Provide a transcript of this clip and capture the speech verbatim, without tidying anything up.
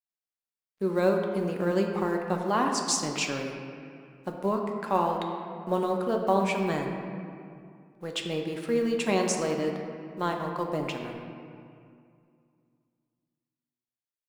who wrote in the early part of last century a book called Mon Oncle Benjamin, which may be freely translated, My Uncle Benjamin.